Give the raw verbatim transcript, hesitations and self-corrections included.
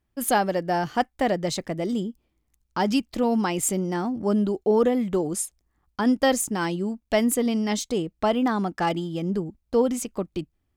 ಎರಡು ಸಾವಿರದ ಹತ್ತರ ದಶಕದಲ್ಲಿ ಅಜಿಥ್ರೊಮೈಸಿನ್‌ನ ಒಂದು ಓರಲ್ ಡೋಸ್ ಅಂತರ್ಸ್ನಾಯು ಪೆನಿಸಿಲಿನ್‌ನಷ್ಟೇ ಪರಿಣಾಮಕಾರಿ ಎಂದು ತೋರಿಸಿಕೊಟ್ಟಿತ್ತು.